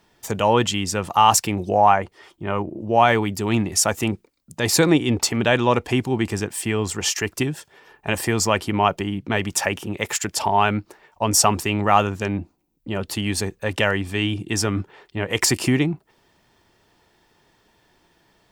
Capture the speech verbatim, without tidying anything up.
methodologies of asking why, you know, why are we doing this? I think they certainly intimidate a lot of people because it feels restrictive and it feels like you might be maybe taking extra time on something rather than, you know, to use a, a Gary Vee-ism, you know, executing.